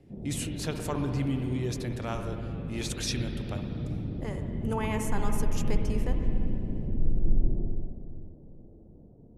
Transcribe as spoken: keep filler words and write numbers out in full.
Isso, de certa forma, diminui esta entrada e este crescimento do P A N? Não é essa a nossa perspectiva.